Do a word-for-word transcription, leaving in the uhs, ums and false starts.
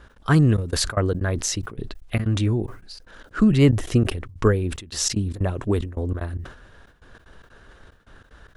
I know the Scarlet Knight's secret, and yours. Who did think it brave to deceive and outwit an old man?